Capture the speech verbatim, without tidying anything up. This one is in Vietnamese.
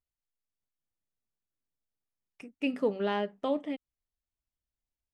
K- kinh khủng là tốt hay